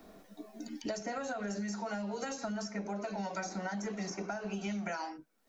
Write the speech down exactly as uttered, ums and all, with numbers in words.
Les seves obres més conegudes són les que porta com a personatge principal Guillem Brown.